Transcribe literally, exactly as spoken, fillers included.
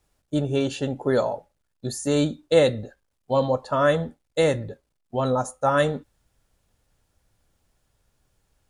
in Haitian Creole. You say ed. One more time, ed. One last time.